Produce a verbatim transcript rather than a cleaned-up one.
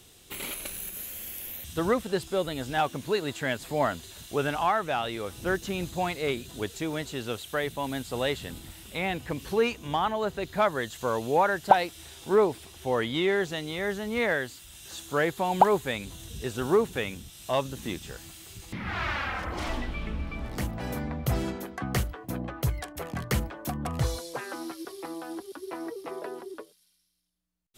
The roof of this building is now completely transformed with an R value of thirteen point eight with two inches of spray foam insulation and complete monolithic coverage for a watertight roof for years and years and years. Spray foam roofing is the roofing of the future.